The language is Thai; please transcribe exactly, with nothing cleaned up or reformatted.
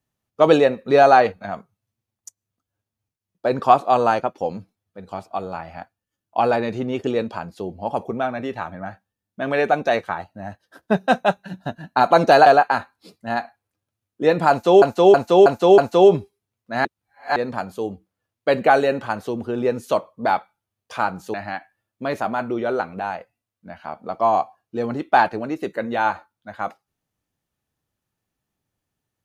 ก็ไปเรียนเรียนอะไรนะครับเป็นคอร์สออนไลน์ครับผมเป็นคอร์สออนไลน์ฮะออนไลน์ในที่นี้คือเรียนผ่านซูมขอขอบคุณมากนะที่ถามเห็นไหมแม่งไม่ได้ตั้งใจขายนะ อ่ะตั้งใจแล้วแล้วอ่ะนะฮะเรียนผ่านซูมผ่านซูมผ่านซูมผ่านซูมผ่านซูมนะฮะเรียนผ่านซูมเป็นการเรียนผ่านซูมคือเรียนสดแบบผ่านซูมนะฮะไม่สามารถดูย้อนหลังได้นะครับแล้วก็เรียนวันที่แปดถึงวันที่สิบกันยานะครับ